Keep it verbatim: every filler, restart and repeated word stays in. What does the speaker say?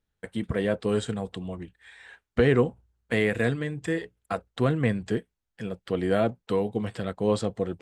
aquí para allá, todo eso en automóvil. Pero eh, realmente, actualmente, en la actualidad, todo como está la cosa por el